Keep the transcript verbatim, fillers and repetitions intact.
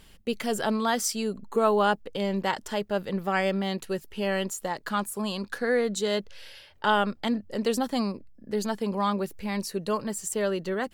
Because unless you grow up in that type of environment with parents that constantly encourage it, um, and, and there's nothing there's nothing wrong with parents who don't necessarily direct